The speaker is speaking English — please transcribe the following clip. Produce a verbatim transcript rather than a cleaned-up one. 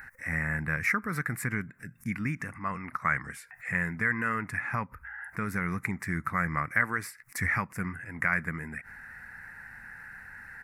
And uh, Sherpas are considered elite mountain climbers, and they're known to help those that are looking to climb Mount Everest, to help them and guide them in the